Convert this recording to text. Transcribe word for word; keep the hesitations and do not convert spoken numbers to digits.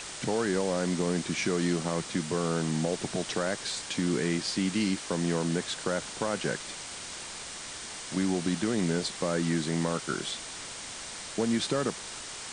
tutorial, I'm going to show you how to burn multiple tracks to a C D from your Mixcraft project. We will be doing this by using markers. When you start a